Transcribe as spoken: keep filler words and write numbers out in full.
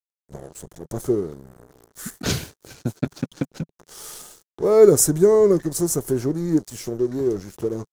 Non, ça prend pas feu. Ouais, là, c'est bien, là, comme ça, ça fait joli, les petits chandeliers, euh, juste là.